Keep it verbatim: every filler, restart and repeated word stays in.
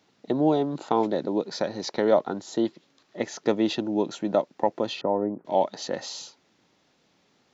M O M found that the worksite has carried out unsafe excavation works without proper shoring or access